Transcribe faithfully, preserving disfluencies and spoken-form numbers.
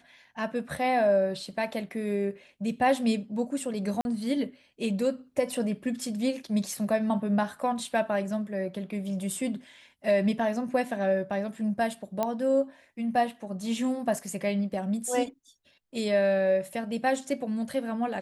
À peu près, euh, je sais pas, quelques des pages, mais beaucoup sur les grandes villes et d'autres peut-être sur des plus petites villes, mais qui sont quand même un peu marquantes. Je sais pas, par exemple, euh, quelques villes du sud. Euh, mais par exemple, ouais, faire euh, par exemple une page pour Bordeaux, une page pour Dijon, parce que c'est quand même hyper mythique. Ouais. Et euh, faire des pages, tu sais, pour montrer vraiment la